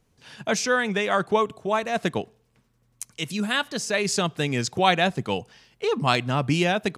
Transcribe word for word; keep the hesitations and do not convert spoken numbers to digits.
assuring they are, quote, quite ethical. If you have to say something is quite ethical, it might not be ethical.